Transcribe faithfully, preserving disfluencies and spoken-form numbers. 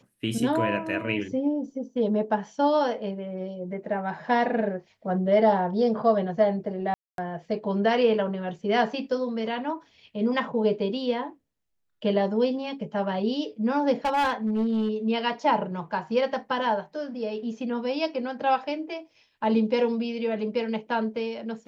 físico era No, terrible. sí, sí, sí, me pasó eh, de, de trabajar cuando era bien joven, o sea, entre la secundaria y la universidad, así todo un verano, en una juguetería que la dueña que estaba ahí no nos dejaba ni, ni agacharnos casi, era tan paradas todo el día, y si nos veía que no entraba gente, a limpiar un vidrio, a limpiar un estante, no sé,